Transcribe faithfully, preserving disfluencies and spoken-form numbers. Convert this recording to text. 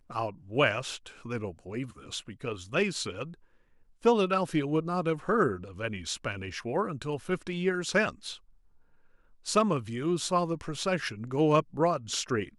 Out west, they don't believe this because they said Philadelphia would not have heard of any Spanish War until fifty years hence. Some of you saw the procession go up Broad Street,